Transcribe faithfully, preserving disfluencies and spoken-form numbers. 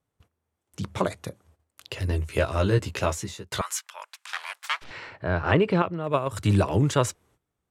Die Palette. Kennen wir alle, die klassische Transportpalette. Äh, einige haben aber auch die Lounge als